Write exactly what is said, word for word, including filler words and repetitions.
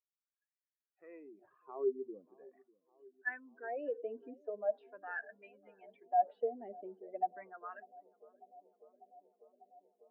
Hey, how are you doing today? I'm great. Thank you so much for that amazing introduction. I think you're going to bring a lot of